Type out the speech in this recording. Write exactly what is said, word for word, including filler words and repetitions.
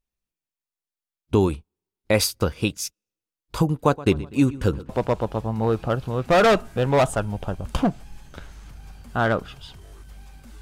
Tôi, Esther Hicks, thông qua tình yêu thần.